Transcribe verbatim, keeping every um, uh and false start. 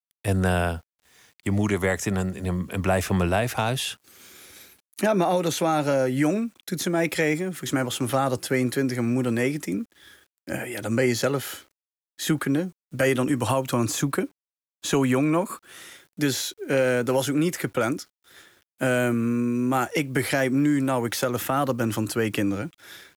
En uh, je moeder werkt in een, in een, een blijf van mijn lijfhuis. Ja, mijn ouders waren jong toen ze mij kregen. Volgens mij was mijn vader tweeëntwintig en mijn moeder negentien. Uh, ja, dan ben je zelf zoekende. Ben je dan überhaupt aan het zoeken? Zo jong nog. Dus uh, dat was ook niet gepland. Um, maar ik begrijp nu, nou ik zelf vader ben van twee kinderen...